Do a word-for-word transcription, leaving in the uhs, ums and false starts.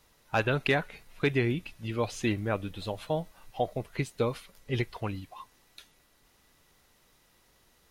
À Dunkerque, Frédéric, divorcée et mère de deux enfants, rencontre Christophe, électron libre.